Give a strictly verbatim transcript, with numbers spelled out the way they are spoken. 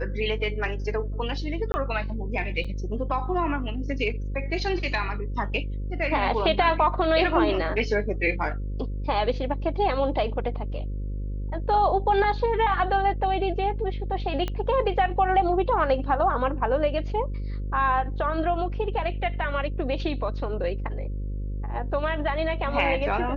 Related, মানে যেটা উপন্যাস রিলেটেড ওরকম একটা মুভি আমি দেখেছি, কিন্তু তখনও আমার মনে হচ্ছে যে এক্সপেকটেশন যেটা আমাদের থাকে সেটা হ্যাঁ সেটা কখনোই হয় না, বেশিরভাগ ক্ষেত্রেই হয়। হ্যাঁ বেশিরভাগ ক্ষেত্রে এমনটাই ঘটে থাকে। তো উপন্যাসের আদলে তৈরি যেহেতু, তো সেই দিক থেকে বিচার করলে মুভিটা অনেক ভালো, আমার ভালো লেগেছে। আর চন্দ্রমুখীর ক্যারেক্টারটা আমার একটু বেশিই পছন্দ এখানে। তোমার জানি না কেমন লেগেছে।